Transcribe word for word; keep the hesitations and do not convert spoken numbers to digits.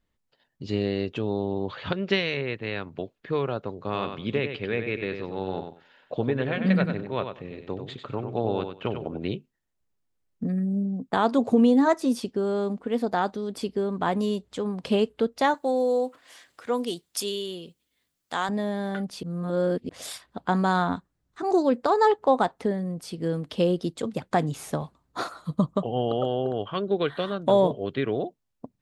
이제 좀 현재에 대한 목표라던가 미래 계획에 대해서 고민을 할 때가 된 것 같아. 너 혹시 그런 거 좀 없니? 음, 나도 고민하지, 지금. 그래서 나도 지금 많이 좀 계획도 짜고 그런 게 있지. 나는 지금 아마 한국을 떠날 것 같은 지금 계획이 좀 약간 있어. 어, 한국을 떠난다고? 어, 어디로?